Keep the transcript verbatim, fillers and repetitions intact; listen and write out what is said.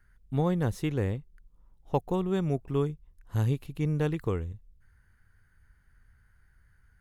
মই নাচিলে সকলোৱে মোক লৈ হাঁহি খিকিন্দালি কৰে।